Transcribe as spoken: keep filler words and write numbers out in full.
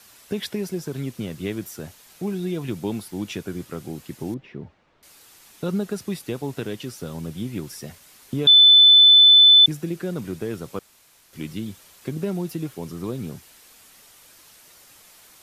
Так что если Сорнит не объявится, пользу я в любом случае от этой прогулки получу. Однако спустя полтора часа он объявился. Я издалека наблюдая за парой людей, когда мой телефон зазвонил.